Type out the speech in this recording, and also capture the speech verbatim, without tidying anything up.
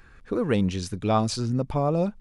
Who arranges the glasses in the parlour?